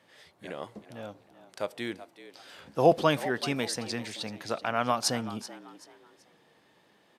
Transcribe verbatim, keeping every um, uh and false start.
you know. Yeah. Tough dude. The whole playing for your teammates thing's interesting, because, and I'm not saying you,